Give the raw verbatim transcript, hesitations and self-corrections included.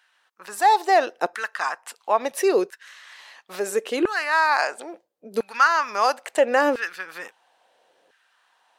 וזה ההבדל, הפלקט או המציאות. וזה כאילו היה דוגמה מאוד קטנה ו... ו-, ו-